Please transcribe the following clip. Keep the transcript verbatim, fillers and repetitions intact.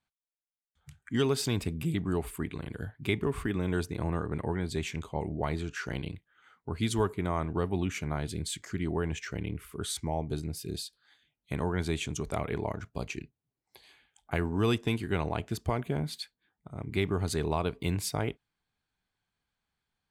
You're listening to Gabriel Friedlander. Gabriel Friedlander is the owner of an organization called Wiser Training, where he's working on revolutionizing security awareness training for small businesses and organizations without a large budget. I really think you're going to like this podcast. Um, Gabriel has a lot of insight.